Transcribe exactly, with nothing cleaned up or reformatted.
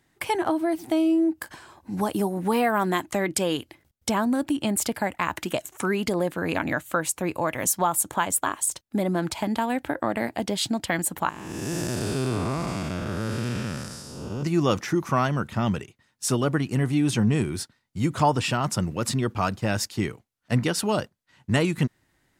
can overthink what you'll wear on that third date. Download the Instacart app to get free delivery on your first three orders while supplies last. Minimum ten dollars per order. Additional terms apply. Whether you love true crime or comedy, celebrity interviews or news, you call the shots on what's in your podcast queue. And guess what? Now you can...